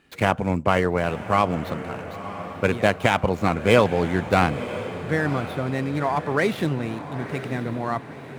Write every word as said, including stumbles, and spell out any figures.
capital and buy your way out of the problem sometimes. But if yeah. that capital's not available, you're done. Very much so. And then, you know, operationally, you know, take it down to more op-